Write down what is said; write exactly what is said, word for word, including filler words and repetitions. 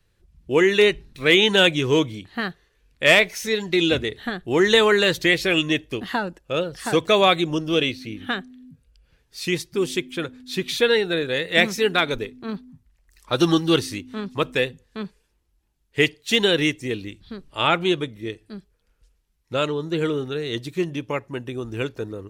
ಒಳ್ಳೆ ಟ್ರೈನ್ ಆಗಿ ಹೋಗಿ ಆಕ್ಸಿಡೆಂಟ್ ಇಲ್ಲದೆ ಒಳ್ಳೆ ಒಳ್ಳೆ ಸ್ಟೇಷನ್ ನಿಂತು ಸುಖವಾಗಿ ಮುಂದುವರಿಸಿ. ಶಿಸ್ತು ಶಿಕ್ಷಣ, ಶಿಕ್ಷಣ ಎಂದರೆ ಆಕ್ಸಿಡೆಂಟ್ ಆಗದೆ ಅದು ಮುಂದುವರಿಸಿ. ಮತ್ತೆ ಹೆಚ್ಚಿನ ರೀತಿಯಲ್ಲಿ ಆರ್ಮಿಯ ಬಗ್ಗೆ ನಾನು ಒಂದು ಹೇಳುವುದಂದ್ರೆ, ಎಜುಕೇಶನ್ ಡಿಪಾರ್ಟ್ಮೆಂಟಿಗೆ ಒಂದು ಹೇಳ್ತೇನೆ ನಾನು,